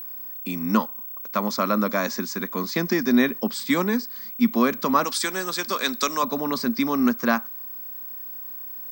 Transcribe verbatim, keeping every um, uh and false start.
Y no. Estamos hablando acá de ser seres conscientes y tener opciones y poder tomar opciones, ¿no es cierto?, en torno a cómo nos sentimos en nuestra